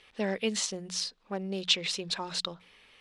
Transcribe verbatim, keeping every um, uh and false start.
There are instances when nature seems hostile.